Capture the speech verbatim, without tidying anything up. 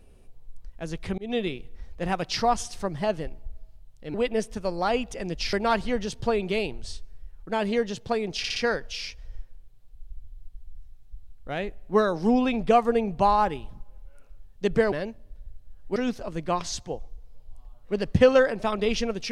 as a community that have a trust from heaven and witness to the light and the truth. We're not here just playing games. We're not here just playing church. Right? We're a ruling, governing body that bear men with the truth of the gospel. We're the pillar and foundation of the truth.